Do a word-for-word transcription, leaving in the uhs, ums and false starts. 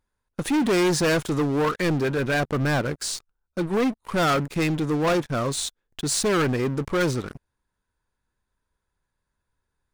A few days after the war ended at Appomattox, a great crowd came to the White House to serenade the president.